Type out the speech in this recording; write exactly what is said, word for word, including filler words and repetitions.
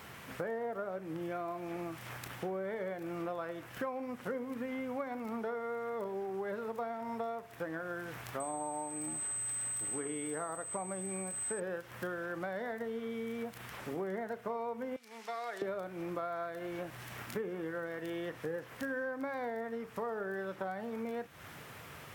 fair and young, when the light shone through the window with a band of singers' song. We are coming, Sister Mary, we're coming by and by. Be ready, Sister Mary, for the time it's